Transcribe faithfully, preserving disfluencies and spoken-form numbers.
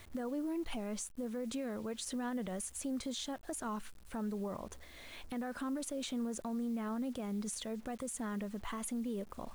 Though we were in Paris, the verdure which surrounded us seemed to shut us off from the world, and our conversation was only now and again disturbed by the sound of a passing vehicle.